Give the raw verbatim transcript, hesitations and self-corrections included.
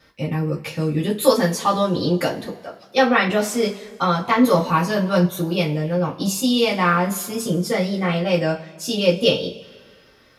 and I will kill you 就做成超多迷因梗图的，要不然就是呃丹佐华盛顿主演的那种一系列的啊私刑正义那一类的系列电影，